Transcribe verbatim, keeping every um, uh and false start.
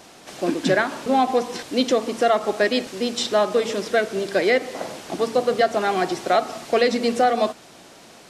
conducerea. Nu am fost nici ofițer acoperit, nici la doi și un sfert nicăieri. Am fost toată viața mea magistrat. Colegii din țară mă